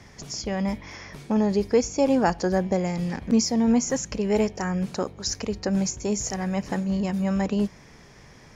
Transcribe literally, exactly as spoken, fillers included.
Uno di questi è arrivato da Belen. Mi sono messa a scrivere tanto, ho scritto a me stessa, alla mia famiglia, a mio marito.